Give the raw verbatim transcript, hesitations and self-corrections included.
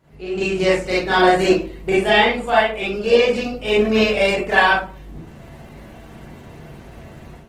Indigenous technology designed for engaging enemy aircraft